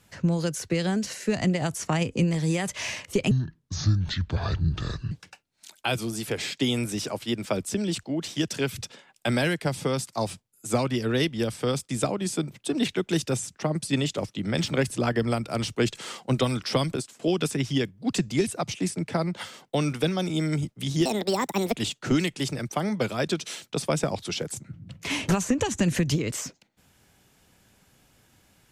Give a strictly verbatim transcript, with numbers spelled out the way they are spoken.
Moritz Behrendt für N D R zwei in Riad. Wie eng sind die beiden denn? Also sie verstehen sich auf jeden Fall ziemlich gut. Hier trifft America First auf Saudi Arabia First. Die Saudis sind ziemlich glücklich, dass Trump sie nicht auf die Menschenrechtslage im Land anspricht. Und Donald Trump ist froh, dass er hier gute Deals abschließen kann. Und wenn man ihm wie hier in Riad einen wirklich königlichen Empfang bereitet, das weiß er auch zu schätzen. Was sind das denn für Deals?